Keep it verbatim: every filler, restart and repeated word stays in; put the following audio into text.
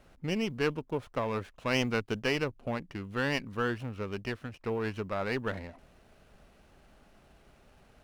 Many biblical scholars claim that the data point to variant versions of the different stories about Abraham.